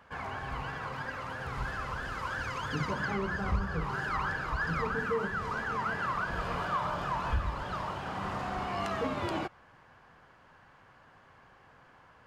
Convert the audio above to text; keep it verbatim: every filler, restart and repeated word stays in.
Untuk pulang untuk itu.